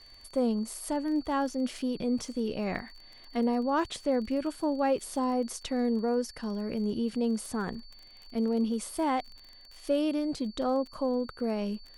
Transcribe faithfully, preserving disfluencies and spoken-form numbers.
things seven thousand feet into the air, and I watched their beautiful white sides turn rose color in the evening sun, and when he set, fade into dull cold gray,